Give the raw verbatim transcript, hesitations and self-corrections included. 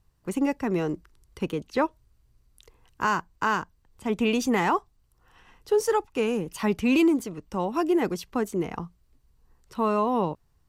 생각하면 되겠죠? 아, 아, 잘 들리시나요? 촌스럽게 잘 들리는지부터 확인하고 싶어지네요. 저요,